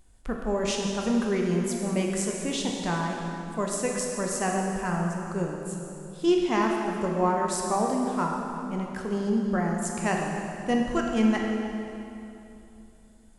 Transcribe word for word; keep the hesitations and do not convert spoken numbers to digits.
Proportion of ingredients will make sufficient dye for six or seven pounds of goods. Heat half of the water scalding hot in a clean brass kettle. Then put in the